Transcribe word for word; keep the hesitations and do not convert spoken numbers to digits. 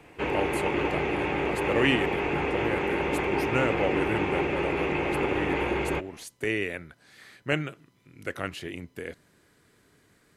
Alltså utan asteroid, en stor snöboll i rymden medan en asteroid är en stor sten. Men det kanske inte är